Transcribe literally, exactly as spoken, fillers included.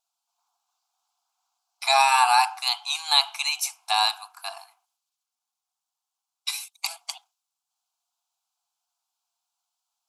Caraca, inacreditável, cara.